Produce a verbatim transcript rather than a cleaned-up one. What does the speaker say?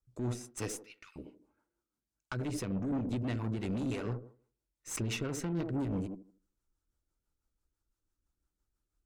kus cesty domů. A když jsem dům divné hodiny míjel, slyšel jsem, jak mě mě